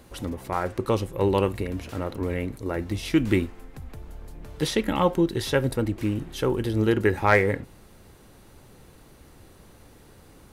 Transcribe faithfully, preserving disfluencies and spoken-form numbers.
Number five, because of a lot of games are not running like they should be. The second output is seven twenty p, so it is a little bit higher.